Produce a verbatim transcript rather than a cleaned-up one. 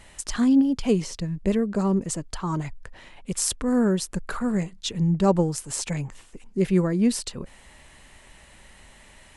This tiny taste of bitter gum is a tonic. It spurs the courage and doubles the strength if you are used to it.